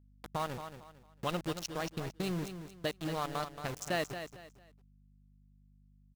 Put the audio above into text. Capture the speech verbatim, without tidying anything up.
economy. One of the striking things that Elon Musk has said